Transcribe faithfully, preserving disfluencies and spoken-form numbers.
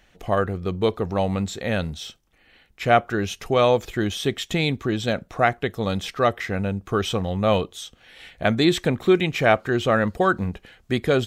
part of the book of Romans ends. Chapters twelve through sixteen present practical instruction and personal notes. And these concluding chapters are important because